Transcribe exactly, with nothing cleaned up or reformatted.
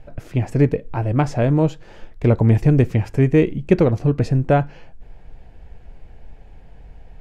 finasteride. Además sabemos que la combinación de finasteride y ketoconazol presenta